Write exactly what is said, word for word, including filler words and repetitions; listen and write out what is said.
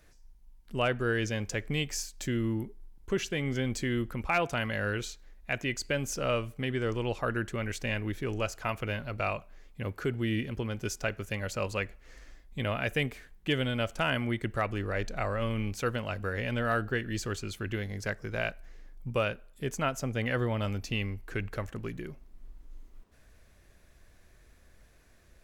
libraries and techniques to push things into compile time errors at the expense of maybe they're a little harder to understand. We feel less confident about, you know, could we implement this type of thing ourselves? Like, you know, I think given enough time, we could probably write our own servant library, and there are great resources for doing exactly that. But it's not something everyone on the team could comfortably do.